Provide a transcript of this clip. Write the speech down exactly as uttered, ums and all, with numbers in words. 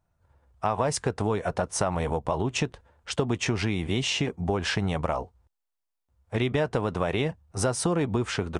А Васька твой от отца моего получит, чтобы чужие вещи больше не брал. Ребята во дворе, за ссорой бывших друзей,